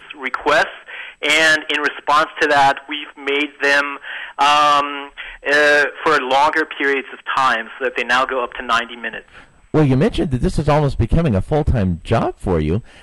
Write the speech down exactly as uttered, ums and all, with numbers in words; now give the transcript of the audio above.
requests, and in response to that, we've made them um, uh, for longer periods of time, so that they now go up to ninety minutes. Well, you mentioned that this is almost becoming a full-time job for you.